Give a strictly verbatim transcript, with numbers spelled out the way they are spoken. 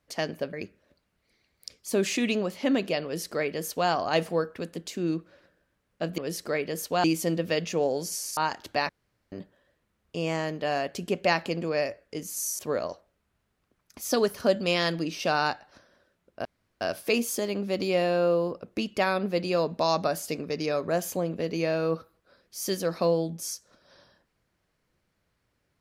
tenth of every. So shooting with him again was great as well. I've worked with the two of them was great as well. These individuals got back in, and uh, to get back into it is thrill. So with Hoodman, we shot a, a face-sitting video, a beat-down video, a ball-busting video, a wrestling video, scissor holds.